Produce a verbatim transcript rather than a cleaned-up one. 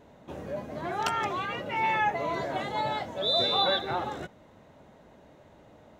Come on, get in there! Get it!